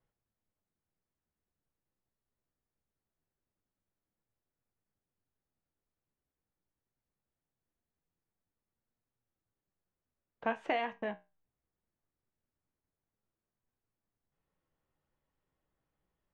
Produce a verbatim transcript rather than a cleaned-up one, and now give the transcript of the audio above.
Tá certa.